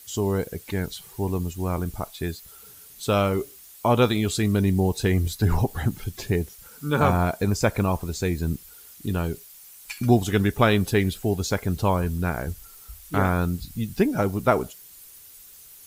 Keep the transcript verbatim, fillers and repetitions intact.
saw it against Fulham as well in patches. So I don't think you'll see many more teams do what Brentford did no. uh, in the second half of the season. You know, Wolves are going to be playing teams for the second time now, yeah. and you'd think that would, that would